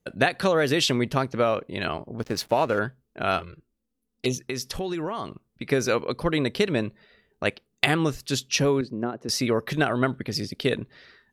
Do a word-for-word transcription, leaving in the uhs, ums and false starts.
that colorization we talked about, you know, with his father, um, is is totally wrong because uh, according to Kidman, like Amleth just chose not to see or could not remember because he's a kid.